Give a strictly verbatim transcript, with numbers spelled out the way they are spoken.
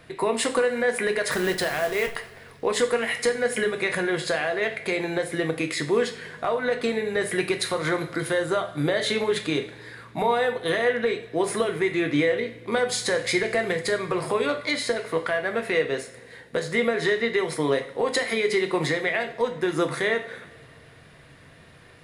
لكم شكرا الناس اللي كتخلي تعاليق، وشكرا حتى الناس اللي ما كيخليوش تعاليق. كاين الناس اللي ما كيكتبوش، اولا كاين الناس اللي كيتفرجوا من التلفازه، ماشي مشكل. المهم غير اللي وصلوا الفيديو ديالي ما مشتركش، اذا كان مهتم بالخيول اشترك في القناه ما فيها باس باش ديما الجديد يوصل ليه. وتحياتي لكم جميعا ودوزوا بخير.